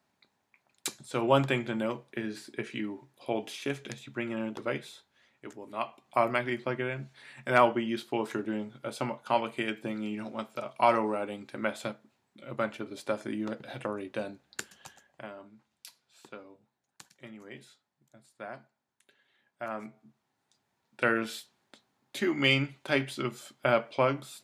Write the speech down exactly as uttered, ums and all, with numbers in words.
So one thing to note is if you hold shift as you bring in a device, it will not automatically plug it in, and that will be useful if you're doing a somewhat complicated thing and you don't want the auto routing to mess up a bunch of the stuff that you had already done. Um, so anyways, that's that. Um, there's two main types of uh, plugs